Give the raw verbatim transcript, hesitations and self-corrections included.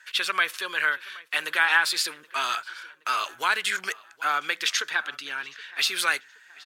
She had somebody filming her, and the guy asked, he said, uh, uh, why did you uh, make this trip happen, Deani? And she was like,